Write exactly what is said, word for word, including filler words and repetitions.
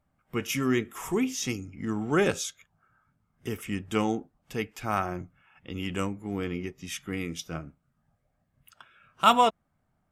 but you're increasing your risk if you don't take time and you don't go in and get these screenings done. How about